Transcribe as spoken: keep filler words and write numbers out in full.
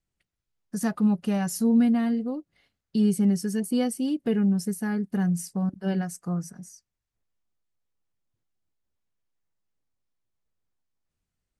O sea, como que asumen algo y dicen eso es así, así, pero no se sabe el trasfondo de las cosas.